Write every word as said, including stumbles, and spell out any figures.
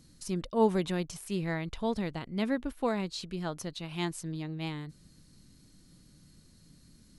seemed overjoyed to see her and told her that never before had she beheld such a handsome young man.